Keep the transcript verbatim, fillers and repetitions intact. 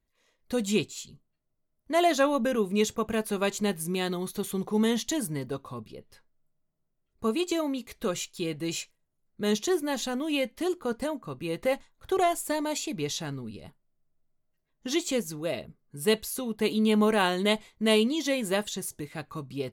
to dzieci. Należałoby również popracować nad zmianą stosunku mężczyzny do kobiet. Powiedział mi ktoś kiedyś, mężczyzna szanuje tylko tę kobietę, która sama siebie szanuje. Życie złe, zepsute i niemoralne najniżej zawsze spycha kobietę.